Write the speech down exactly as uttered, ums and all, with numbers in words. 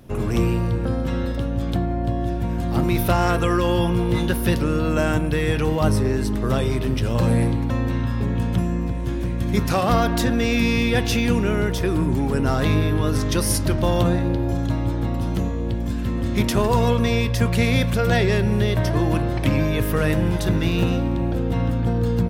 Green. And me father owned a fiddle and it was his pride and joy. He taught to me a tune or two when I was just a boy. He told me to keep playing, it would be a friend to me.